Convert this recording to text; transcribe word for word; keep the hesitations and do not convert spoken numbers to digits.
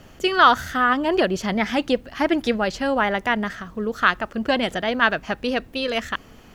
จริงเหรอคะงั้นเดี๋ยวดิฉันเนี่ยให้กิฟต์ให้เป็นกิฟต์วอเชอร์ไว้แล้วกันนะคะคุณลูกค้ากับเพื่อนๆเนี่ยจะได้มาแบบแฮปปี้แฮปปี้เลยค่ะ